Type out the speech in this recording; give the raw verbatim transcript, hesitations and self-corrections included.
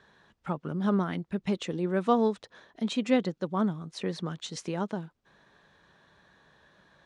Problem her mind perpetually revolved, and she dreaded the one answer as much as the other.